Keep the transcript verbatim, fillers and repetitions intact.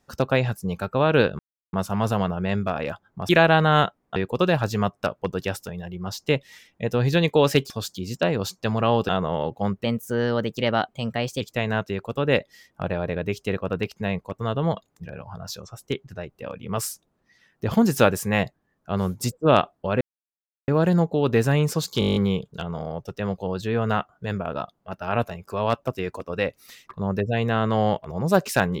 クト開発に関わる、まあ、様々なメンバーや、まあ、キララなということで始まったポッドキャストになりまして、えっと、非常にこう、組織自体を知ってもらおうと、あの、コンテンツをできれば展開していきたいなということで、我々ができていること、できてないことなども、いろいろお話をさせていただいております。で、本日はですね、あの、実は我々のこう、デザイン組織に、あの、とてもこう、重要なメンバーがまた新たに加わったということで、このデザイナーの野崎さんに